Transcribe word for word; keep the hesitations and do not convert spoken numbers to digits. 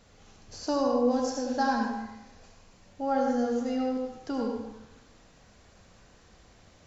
So what then? What will you do?